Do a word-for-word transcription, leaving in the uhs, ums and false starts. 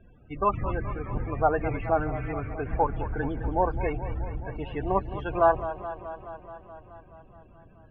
I doszło jest na Zalewie Wiślanym, mówimy tutaj w porcie w Krynicy Morskiej, jakieś jednostki żeglarskie.